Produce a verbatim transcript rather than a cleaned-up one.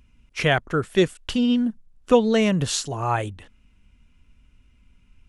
Chapter fifteen, The Landslide.